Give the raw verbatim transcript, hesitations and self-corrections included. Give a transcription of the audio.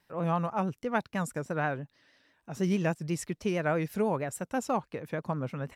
Och jag har nog alltid varit ganska sådär, alltså gillat att diskutera och ifrågasätta saker. För jag kommer från ett